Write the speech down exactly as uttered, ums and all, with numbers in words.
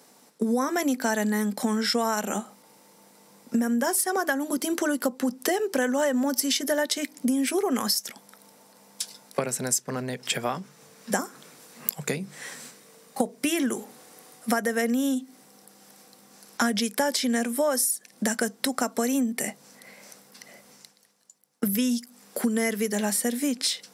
oamenii care ne înconjoară, mi-am dat seama de-a lungul timpului că putem prelua emoții și de la cei din jurul nostru. Fără să ne spună ceva? Da. Ok. Copilul va deveni agitat și nervos dacă tu, ca părinte, vii cu nervii de la servici